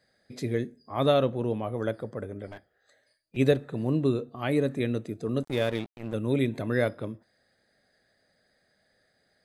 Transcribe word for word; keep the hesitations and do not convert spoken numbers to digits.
முயற்சிகள் ஆதாரபூர்வமாக விளக்கப்படுகின்றன. இதற்கு முன்பு ஆயிரத்தி எண்ணூற்றி தொண்ணூற்றி ஆறில் இந்த நூலின் தமிழாக்கம்